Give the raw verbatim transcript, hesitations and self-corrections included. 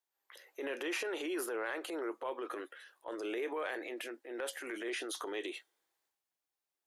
In addition, he is the ranking Republican on the Labor and Industrial Relations Committee.